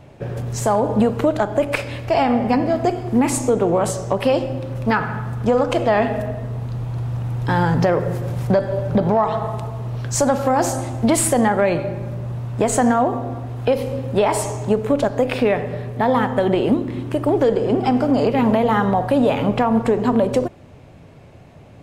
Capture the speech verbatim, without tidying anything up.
So you put a tick, các em gắn dấu tick next to the words, okay? Now you look at the uh, the the the board. So the first dictionary, yes or no? If yes, you put a tick here. Đó là từ điển. Cái cuốn từ điển em có nghĩ rằng đây là một cái dạng trong truyền thông đại chúng